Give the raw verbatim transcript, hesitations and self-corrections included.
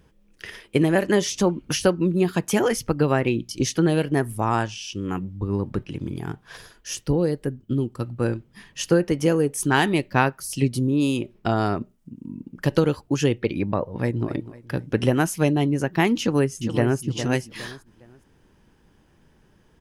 И, наверное, что, что мне хотелось поговорить, и что, наверное, важно было бы для меня, что это, ну, как бы, что это делает с нами, как с людьми, э, которых уже переебало войной. войной. Как бы для нас война не заканчивалась, для нас началась...